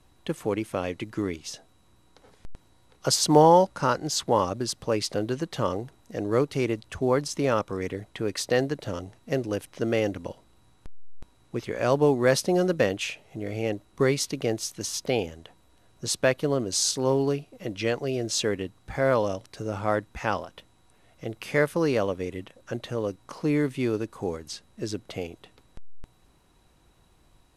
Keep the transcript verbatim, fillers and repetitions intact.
to forty-five degrees. A small cotton swab is placed under the tongue and rotated towards the operator to extend the tongue and lift the mandible. With your elbow resting on the bench and your hand braced against the stand, the speculum is slowly and gently inserted parallel to the hard palate and carefully elevated until a clear view of the chords is obtained.